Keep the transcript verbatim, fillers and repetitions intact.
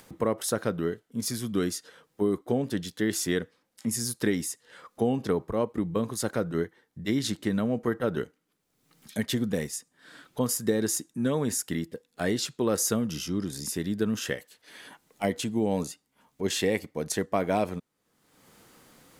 o próprio sacador. Inciso dois, por conta de terceiro. Inciso três, contra o próprio banco sacador, desde que não o portador. Artigo dez. Considera-se não escrita a estipulação de juros inserida no cheque. Artigo onze. O cheque pode ser pagável